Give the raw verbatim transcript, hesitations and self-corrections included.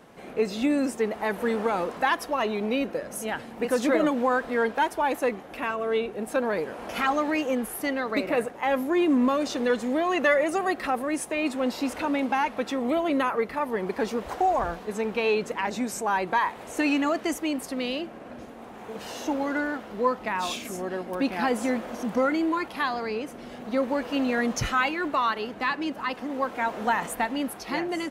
is used in every row. That's why you need this. Yeah, because you're going to work your, that's why I said calorie incinerator. Calorie incinerator. Because every motion, there's really, there is a recovery stage when she's coming back, but you're really not recovering because your core is engaged as you slide back. So you know what this means to me? Shorter workouts. Shorter workouts. Because you're burning more calories, you're working your entire body. That means I can work out less. That means ten yes. minutes